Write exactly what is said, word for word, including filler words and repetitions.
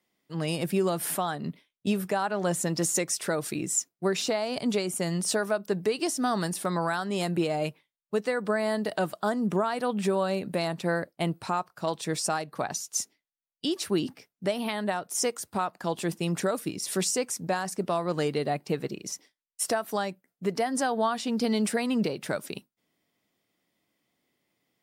If you love fun, you've got to listen to Six Trophies, where Shay and Jason serve up the biggest moments from around the N B A with their brand of unbridled joy, banter, and pop culture side quests. Each week, they hand out six pop culture-themed trophies for six basketball-related activities. Stuff like the Denzel Washington in Training Day trophy,